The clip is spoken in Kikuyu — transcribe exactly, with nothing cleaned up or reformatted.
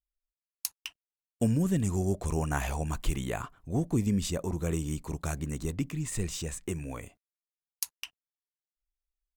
Ũmũthĩ nĩ gũgũkorwo na heho makĩria, gũkũ ithimi cia ũrugarĩ igĩikũrũka nginyagia degree Celsius ĩmwe.